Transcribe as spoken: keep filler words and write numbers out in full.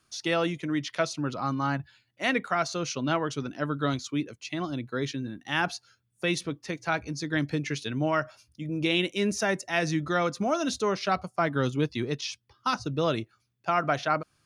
scale, you can reach customers online and across social networks with an ever-growing suite of channel integrations and apps. Facebook, TikTok, Instagram, Pinterest, and more. You can gain insights as you grow. It's more than a store. Shopify grows with you. It's possibility powered by Shopify.